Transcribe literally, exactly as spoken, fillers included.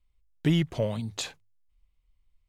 B point.